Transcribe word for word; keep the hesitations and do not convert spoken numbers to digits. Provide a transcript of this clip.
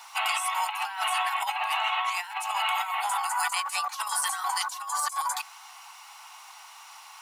It gets smoke clouds in the open. Yeah, I told you I want them where they think chosen. I'm the chosen. I'm